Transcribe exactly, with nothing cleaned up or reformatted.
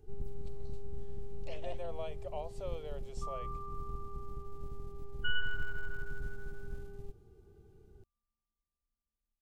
And then they're like, also they're just like,